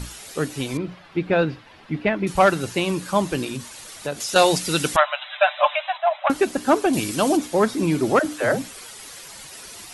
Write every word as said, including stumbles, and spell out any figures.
or teams because you can't be part of the same company that sells to the Department of Defense. Okay, then don't work at the company. No one's forcing you to work there.